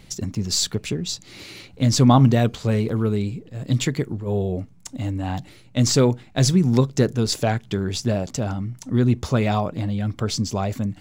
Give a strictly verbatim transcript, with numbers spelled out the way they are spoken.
and through the scriptures. And so mom and dad play a really uh, intricate role in that. And so as we looked at those factors that um, really play out in a young person's life and